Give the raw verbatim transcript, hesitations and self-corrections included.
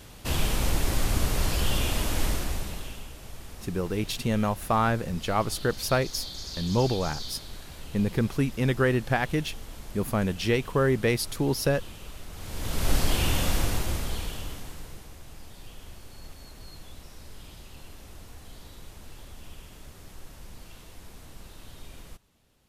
to build H T M L five and JavaScript sites and mobile apps. In the complete integrated package, you'll find a jQuery-based toolset,